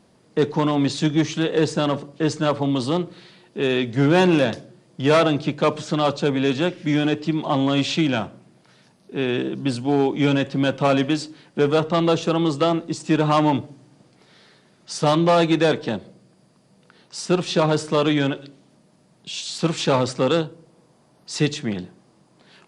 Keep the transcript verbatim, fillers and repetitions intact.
ekonomisi güçlü esnaf, esnafımızın e, güvenle yarınki kapısını açabilecek bir yönetim anlayışıyla e, biz bu yönetime talibiz ve vatandaşlarımızdan istirhamım, sandığa giderken sırf şahısları sırf şahısları seçmeyelim.